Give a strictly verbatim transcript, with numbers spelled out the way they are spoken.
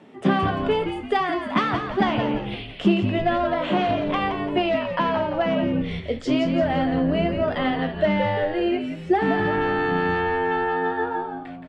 Topics dance and play, keeping all the hate and fear away. A jiggle and a wiggle and a belly flow.